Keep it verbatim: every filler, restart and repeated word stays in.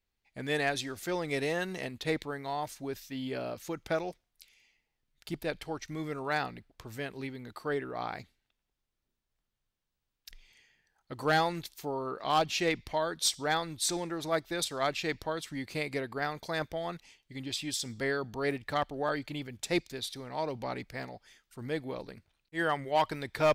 And then as you're filling it in and tapering off with the uh, foot pedal, keep that torch moving around to prevent leaving a crater eye. A ground for odd-shaped parts, round cylinders like this, or odd-shaped parts where you can't get a ground clamp on, you can just use some bare braided copper wire. You can even tape this to an auto body panel for M I G welding. Here I'm walking the cup